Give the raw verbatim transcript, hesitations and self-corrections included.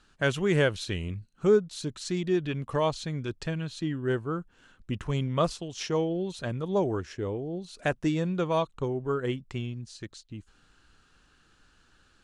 As we have seen, Hood succeeded in crossing the Tennessee River between Muscle Shoals and the Lower Shoals at the end of October eighteen sixty.